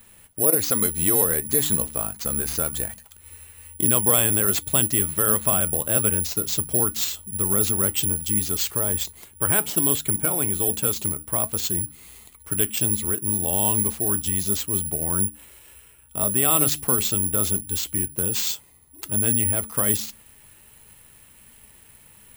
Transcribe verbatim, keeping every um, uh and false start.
What are some of your additional thoughts on this subject? You know, Brian, there is plenty of verifiable evidence that supports the resurrection of Jesus Christ. Perhaps the most compelling is Old Testament prophecy, predictions written long before Jesus was born. Uh, the honest person doesn't dispute this. And then you have Christ